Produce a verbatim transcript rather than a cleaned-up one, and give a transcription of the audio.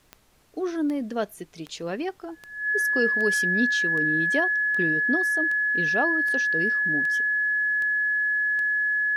Ужинает двадцать три человека, из коих восемь ничего не едят, клюют носом и жалуются, что их мутит.